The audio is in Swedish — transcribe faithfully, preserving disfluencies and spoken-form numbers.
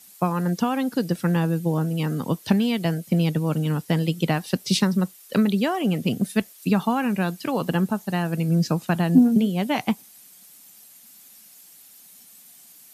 barnen tar en kudde från övervåningen och tar ner den till nedervåningen och att den ligger där. För det känns som att ja, men det gör ingenting. För jag har en röd tråd och den passar även i min soffa där mm. nere.